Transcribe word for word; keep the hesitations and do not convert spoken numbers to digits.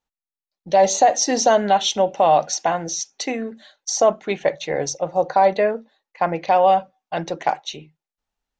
Daisetsuzan National Park spans two sub-prefectures of Hokkaido, Kamikawa, and Tokachi.